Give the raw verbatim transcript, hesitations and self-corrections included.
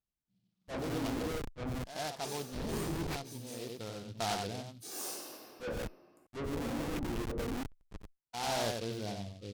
É, acabou de Instagram. Ah, é, pois é.